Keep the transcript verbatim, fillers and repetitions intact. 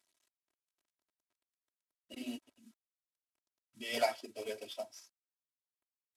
إمم، إمم. بيلعب في الدوريات الخمس.